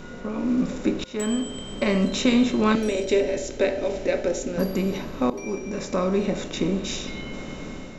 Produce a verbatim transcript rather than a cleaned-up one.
from fiction and change one major aspect of their personality, how would the story have changed?